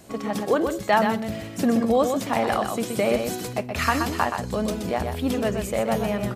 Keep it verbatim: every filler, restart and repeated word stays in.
hat und damit zu einem großen Teil auch sich selbst erkannt hat und ja, viel über sich selber lernen